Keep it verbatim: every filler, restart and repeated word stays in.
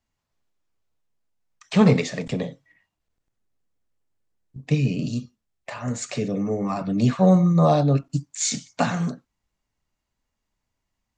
去年でしたね、去年。で、行ったんすけども、あの、日本のあの、一番